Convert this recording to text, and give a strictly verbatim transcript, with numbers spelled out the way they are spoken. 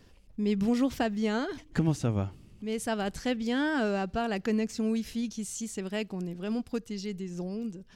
Mais bonjour Fabien. Comment ça va ? Mais ça va très bien, euh, à part la connexion Wi-Fi, qu'ici c'est vrai qu'on est vraiment protégé des ondes.